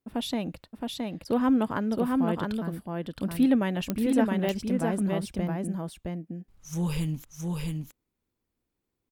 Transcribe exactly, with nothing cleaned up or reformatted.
verschenkt, verschenkt. So haben noch andere, so haben Freude, noch andere dran. Freude dran. Und viele meiner Spielsachen werde ich dem Waisenhaus spenden. Wohin, wohin,